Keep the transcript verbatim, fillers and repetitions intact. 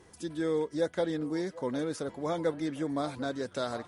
studio ya karindwi Colonel Sara ku buhanga bw'ibyuma Nadia Tahari.